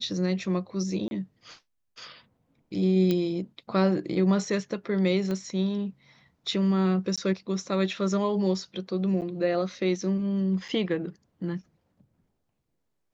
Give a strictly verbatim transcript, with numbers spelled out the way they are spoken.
né, tinha uma cozinha. E quase e uma sexta por mês, assim, tinha uma pessoa que gostava de fazer um almoço pra todo mundo, daí ela fez um fígado, né.